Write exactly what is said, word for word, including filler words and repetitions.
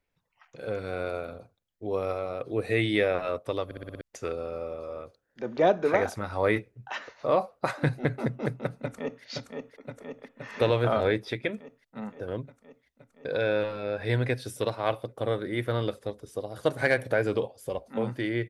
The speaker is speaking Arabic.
آه و... وهي طلبت آه ده بجد حاجة بقى. اسمها هواي. اه ماشي. طلبت اه. هواي تشيكن. مم. تمام. آه هي ما كانتش الصراحة عارفة تقرر ايه، فانا اللي اخترت الصراحة، اخترت حاجة كنت عايز ادوقها الصراحة، مم. فقلت ايه